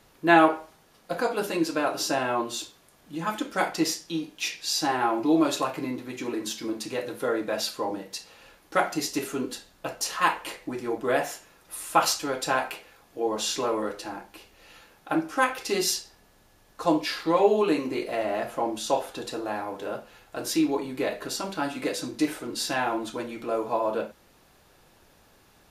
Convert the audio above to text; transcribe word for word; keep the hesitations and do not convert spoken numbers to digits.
Now, a couple of things about the sounds. You have to practice each sound almost like an individual instrument to get the very best from it. Practice different attack with your breath, faster attack or a slower attack. And practice controlling the air from softer to louder and see what you get, because sometimes you get some different sounds when you blow harder.